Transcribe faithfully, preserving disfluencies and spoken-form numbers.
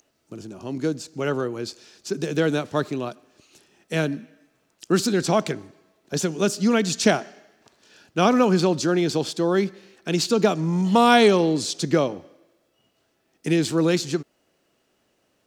what is it now, Home Goods, whatever it was. So they're in that parking lot. And we're sitting there talking. I said, well, let's, you and I just chat. Now, I don't know his whole journey, his whole story, and he's still got miles to go in his relationship.